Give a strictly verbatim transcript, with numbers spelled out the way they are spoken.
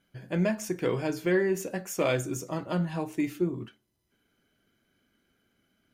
And Mexico has various excises on unhealthy food.